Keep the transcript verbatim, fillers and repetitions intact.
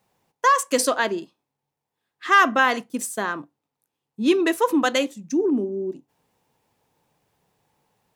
taske so ari ha baali kirsama yimɓe fof mbaɗayto julmo wuuri.